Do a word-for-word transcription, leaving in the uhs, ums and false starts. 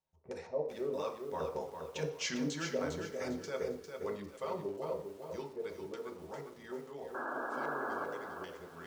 can help your love sparkle. Just choose your diamond and tap it. When you found the one, you'll get it delivered right to your door. Find one of the